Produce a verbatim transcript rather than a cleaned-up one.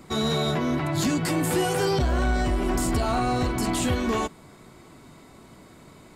You can feel the line start to tremble.